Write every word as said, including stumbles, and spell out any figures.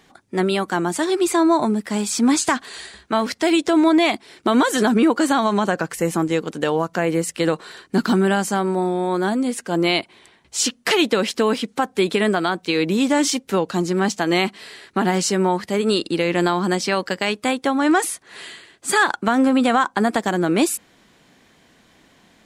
波岡正文さんをお迎えしました。まあお二人ともね、まあまず波岡さんはまだ学生さんということでお若いですけど、中村さんも何ですかね、しっかりと人を引っ張っていけるんだなっていうリーダーシップを感じましたね。まあ来週もお二人にいろいろなお話を伺いたいと思います。さあ、番組ではあなたからのメッセージ